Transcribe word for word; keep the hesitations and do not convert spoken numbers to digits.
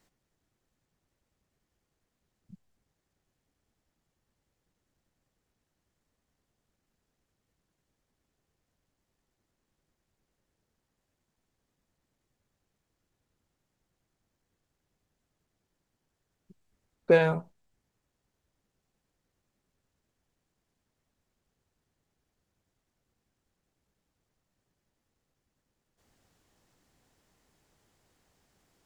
Ok không?